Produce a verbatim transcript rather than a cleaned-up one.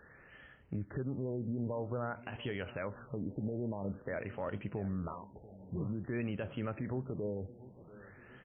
you couldn't really be involved with that if you're yourself. Like you could maybe manage thirty, forty people max. You do need a team of people to do